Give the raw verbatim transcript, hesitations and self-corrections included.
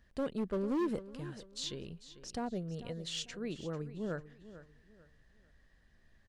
"Don't you believe it?" gasped she, stopping me in the street where we were.